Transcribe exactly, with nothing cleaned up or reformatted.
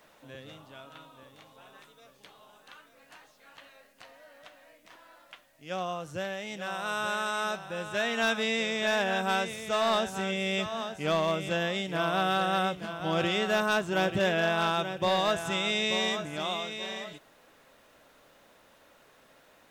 یا زینب به زینبی حساسی، یا زینب مرید حضرت عباسی، یا